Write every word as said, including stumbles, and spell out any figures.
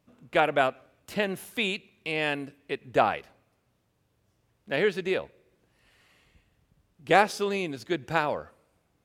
got about ten feet and it died. Now here's the deal. Gasoline is good power.